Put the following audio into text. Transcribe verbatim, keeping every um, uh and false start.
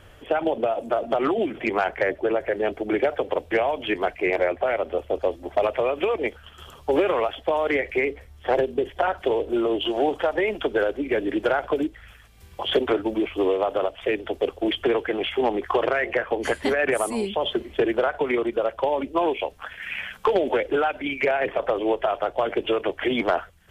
Siamo da, da, dall'ultima, che è quella che abbiamo pubblicato proprio oggi, ma che in realtà era già stata sbufalata da giorni, ovvero la storia che sarebbe stato lo svuotamento della diga di Ridracoli. Ho sempre il dubbio su dove vada l'accento, per cui spero che nessuno mi corregga con cattiveria, ma sì. Non so se dice Ridracoli o Ridracoli, non lo so. Comunque la diga è stata svuotata qualche giorno prima